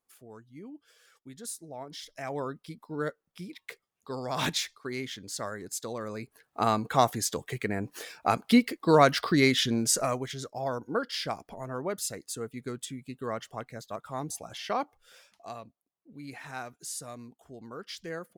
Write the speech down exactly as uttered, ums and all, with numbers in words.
for you. We just launched our Geek, Geek Garage Creations. Sorry, it's still early. Um, coffee's still kicking in. Um, Geek Garage Creations, uh, which is our merch shop on our website. So if you go to geek garage podcast dot com slash shop, um, we have some cool merch there